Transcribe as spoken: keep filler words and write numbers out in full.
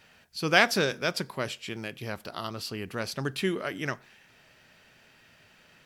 So that's a that's a question that you have to honestly address. Number two, uh, you know,